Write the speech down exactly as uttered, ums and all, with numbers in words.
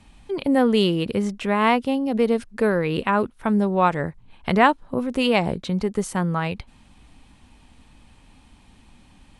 in the lead is dragging a bit of gurry out from the water and up over the edge into the sunlight.